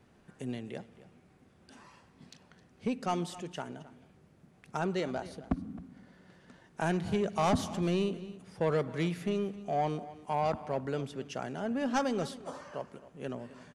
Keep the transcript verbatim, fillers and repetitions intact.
in India. He comes to China. I'm the ambassador. And he asked me for a briefing on our problems with China. And we're having a problem, you know.